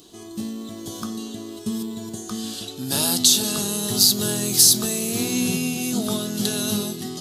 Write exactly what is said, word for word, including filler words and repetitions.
Matches makes me